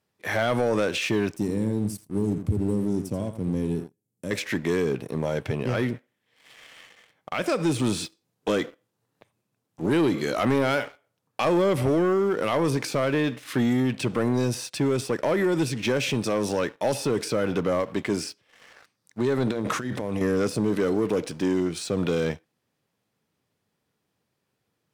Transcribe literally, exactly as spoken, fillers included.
have all that shit at the end, really put it over the top and made it extra good, in my opinion. Yeah. I I thought this was like really good. I mean, I I love horror, and I was excited for you to bring this to us. Like all your other suggestions, I was like also excited about because we haven't done Creep on here. That's a movie I would like to do someday.